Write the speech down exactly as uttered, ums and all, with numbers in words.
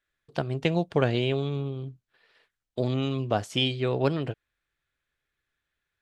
También tengo por ahí un, un vasillo, bueno, en